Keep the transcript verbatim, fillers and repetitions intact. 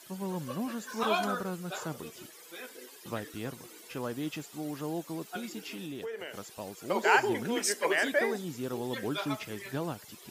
сопутствовало множество разнообразных событий. Во-первых, человечество уже около тысячи лет расползлось с Земли и колонизировало большую часть галактики.